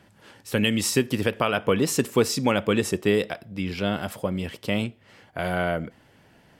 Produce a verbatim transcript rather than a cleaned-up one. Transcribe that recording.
C'est un homicide qui était fait par la police. Cette fois-ci, bon, la police était des gens afro-américains. Euh,